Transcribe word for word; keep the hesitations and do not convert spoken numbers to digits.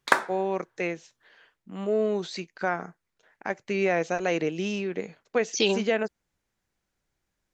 deportes, música, actividades al aire libre. Pues si Sí, ya nos